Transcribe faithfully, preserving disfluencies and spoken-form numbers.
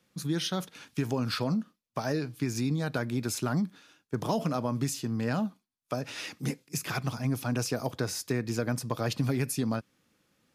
Ernährungswirtschaft. Wir wollen schon, weil wir sehen ja, da geht es lang. Wir brauchen aber ein bisschen mehr, weil mir ist gerade noch eingefallen, dass ja auch das, der, dieser ganze Bereich, den wir jetzt hier mal